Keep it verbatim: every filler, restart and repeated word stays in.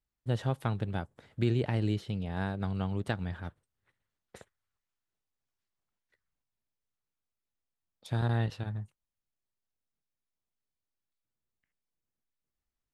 จะชอบฟังเป็นแบบ Billie Eilish อย่างเงี้ยน้องน้องรู้จักไหมครับใช่ใช่